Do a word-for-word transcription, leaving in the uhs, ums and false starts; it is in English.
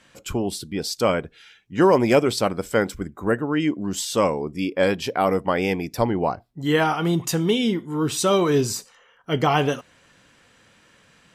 tools to be a stud. You're on the other side of the fence with Gregory Rousseau, the edge out of Miami. Tell me why. Yeah, I mean, to me, Rousseau is a guy that